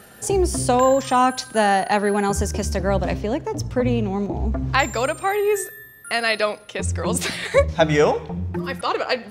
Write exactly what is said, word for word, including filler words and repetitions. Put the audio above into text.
Seems so shocked that everyone else has kissed a girl, but I feel like that's pretty normal. I go to parties and I don't kiss girls there. Have you? I've thought about it. I